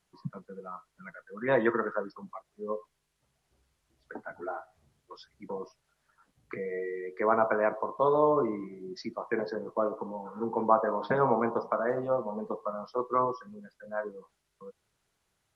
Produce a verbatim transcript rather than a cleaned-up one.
representantes de la, de la categoría, y yo creo que se ha visto un partido espectacular. Los equipos que, que van a pelear por todo y situaciones en las cuales, como en un combate de boxeo, momentos para ellos, momentos para nosotros, en un escenario